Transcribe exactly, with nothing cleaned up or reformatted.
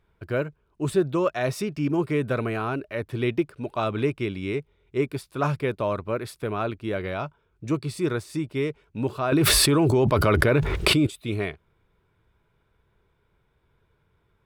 کر اسے دو ایسی ٹیموں کے درمیان ایتھلیٹک مقابلے کے لیے ایک اصطلاح کے طور پر استعمال کیا گیا جو کسی رسی کے مخالف سروں کو پکڑ کر کھینچتی ہیں۔